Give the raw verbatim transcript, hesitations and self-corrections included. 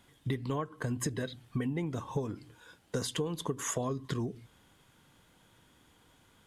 did not consider mending the hole, the stones could fall through.